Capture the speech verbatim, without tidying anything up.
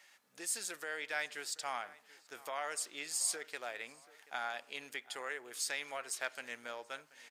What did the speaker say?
This is a very dangerous time. The virus is circulating uh, in Victoria. We've seen what has happened in Melbourne.